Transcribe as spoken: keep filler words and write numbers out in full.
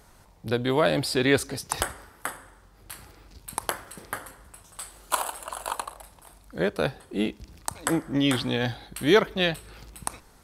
Добиваемся резкости. Это и нижняя, верхняя